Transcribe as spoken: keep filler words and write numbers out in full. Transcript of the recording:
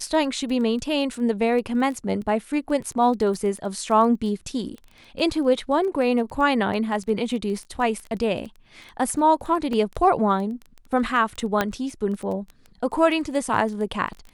strength should be maintained from the very commencement by frequent small doses of strong beef tea, into which one grain of quinine has been introduced twice a day, a small quantity of port wine, from half to one teaspoonful, according to the size of the cat,